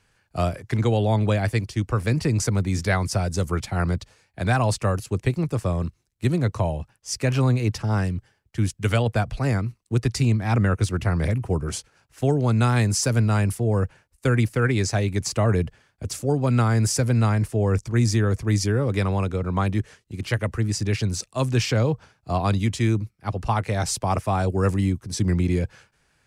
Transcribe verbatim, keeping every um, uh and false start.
uh, can go a long way, I think, to preventing some of these downsides of retirement. And that all starts with picking up the phone, giving a call, scheduling a time to develop that plan with the team at America's Retirement Headquarters. four one nine, seven nine four, three oh three oh is how you get started. That's four one nine, seven nine four, three oh three oh. Again, I want to go and remind you, you can check out previous editions of the show uh, on YouTube, Apple Podcasts, Spotify, wherever you consume your media.